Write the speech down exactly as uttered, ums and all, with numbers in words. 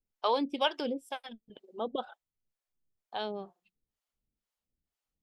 او انت برضو لسه المطبخ؟ اه.